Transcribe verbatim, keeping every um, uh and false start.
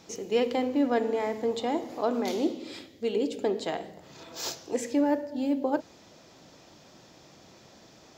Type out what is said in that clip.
So there can be one न्याय पंचायत और many village panchayat. इसके बाद ये बहुत